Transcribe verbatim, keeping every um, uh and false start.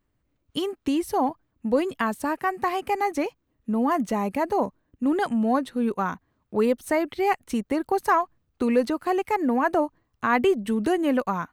ᱤᱧ ᱛᱤᱥᱦᱚᱸ ᱵᱟᱹᱧ ᱟᱥᱟ ᱟᱠᱟᱱ ᱛᱟᱦᱮᱸ ᱠᱟᱱᱟ ᱡᱮ ᱱᱚᱶᱟ ᱡᱟᱭᱜᱟ ᱫᱚ ᱱᱩᱱᱟᱹᱜ ᱢᱚᱡ ᱦᱩᱭᱩᱜᱼᱟ ᱾ ᱳᱣᱮᱵᱥᱟᱭᱤᱴ ᱨᱮᱭᱟᱜ ᱪᱤᱛᱟᱹᱨ ᱠᱚ ᱥᱟᱶ ᱛᱩᱞᱟᱹᱡᱚᱠᱷᱟ ᱞᱮᱠᱷᱟᱱ ᱱᱚᱶᱟ ᱫᱚ ᱟᱹᱰᱤ ᱡᱩᱫᱟᱹ ᱧᱮᱞᱚᱜᱼᱟ ᱾